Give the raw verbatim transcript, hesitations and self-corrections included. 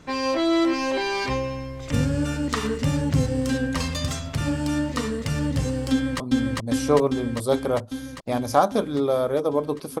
من الشغل للمذاكرة. يعني ساعات الرياضة برضو بتفرق